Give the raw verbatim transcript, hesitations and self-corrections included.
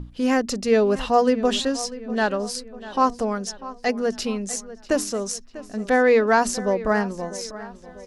He had to deal with holly bushes, nettles, hawthorns, eglantines, thistles, and very irascible brambles.